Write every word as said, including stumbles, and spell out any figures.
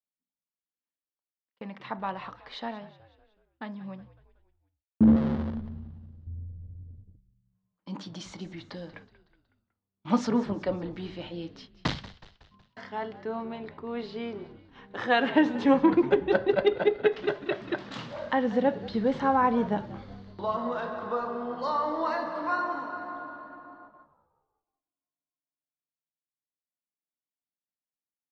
كأنك تحب على حقك الشرعي. أني هوني انتي ديستريبيوتور مصروف نكمل بيه في حياتي. دخلتوا من الكوجين خرجتوا أرض ربي واسعة وعريضة. الله أكبر الله أكبر.